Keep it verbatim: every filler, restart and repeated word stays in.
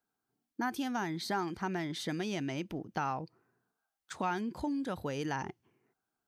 那天晚上他们什么也没捕到，船空着回来。